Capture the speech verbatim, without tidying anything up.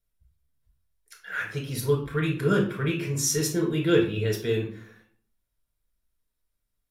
I think he's looked pretty good, pretty consistently good. He has been